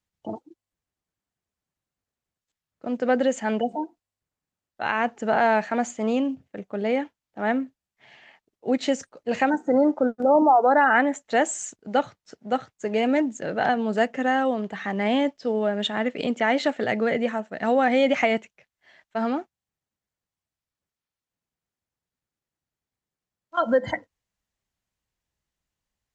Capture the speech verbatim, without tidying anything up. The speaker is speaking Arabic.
تمام. كنت بادرس هندسة، فقعدت بقى خمس سنين في الكلية، تمام، which is الخمس سنين كلهم عبارة عن stress، ضغط ضغط جامد بقى، مذاكرة وامتحانات ومش عارف ايه، انتي عايشة في الأجواء دي حرفيا، هو هي دي حياتك، فاهمة؟ اه بتح...